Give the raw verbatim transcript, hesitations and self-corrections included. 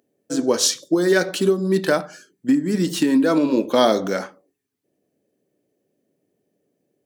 wa sikweya kilomita bibiri kyenda mu mukaaga.